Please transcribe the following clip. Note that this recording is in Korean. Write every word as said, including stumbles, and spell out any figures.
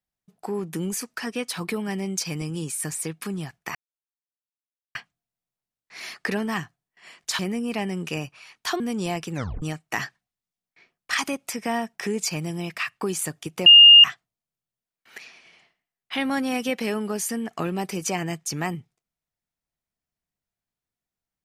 쉽고 능숙하게 적용하는 재능이 있었을 뿐이었다. 그러나 재능이라는 게 터없는 이야기는 아니었다. 파데트가 그 재능을 갖고 있었기 때문이다. 할머니에게 배운 것은 얼마 되지 않았지만